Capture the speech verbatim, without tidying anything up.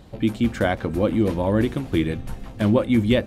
help you keep track of what you have already completed and what you've yet